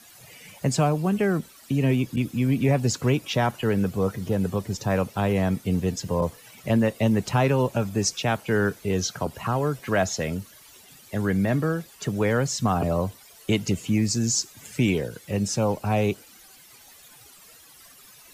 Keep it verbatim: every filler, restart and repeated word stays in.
And so I wonder, you know, you, you, you have this great chapter in the book. Again, the book is titled I Am Invincible. And the, and the title of this chapter is called Power Dressing. And remember to wear a smile. It diffuses fear. And so I,